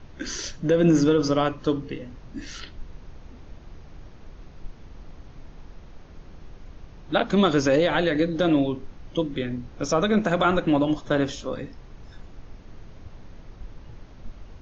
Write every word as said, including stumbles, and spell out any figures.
ده بالنسبة لي بصراحة التوب يعني. لا، قيمة غذائية عالية جدا وتوب يعني، بس أعتقد أنت هيبقى عندك موضوع مختلف شوية.